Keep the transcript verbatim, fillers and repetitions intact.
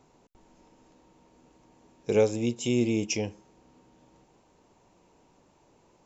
развитие речи